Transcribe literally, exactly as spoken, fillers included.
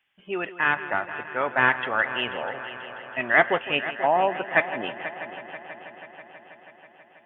He would ask us to go back to our easels and replicate all the techniques.